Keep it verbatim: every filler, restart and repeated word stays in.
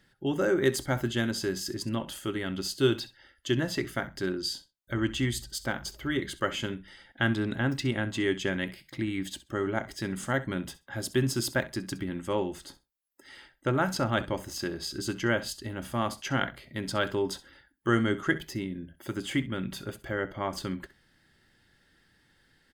Although its pathogenesis is not fully understood, genetic factors, a reduced S T A T three expression, and an anti-angiogenic cleaved prolactin fragment has been suspected to be involved. The latter hypothesis is addressed in a fast track entitled Bromocriptine for the treatment of peripartum.